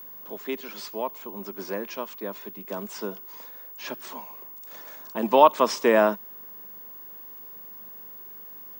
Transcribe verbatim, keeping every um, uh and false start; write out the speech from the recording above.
prophetisches Wort für unsere Gesellschaft, ja für die ganze Schöpfung. Ein Wort, was der